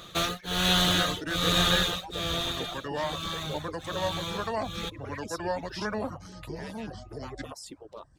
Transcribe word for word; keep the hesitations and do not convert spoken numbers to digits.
Massimo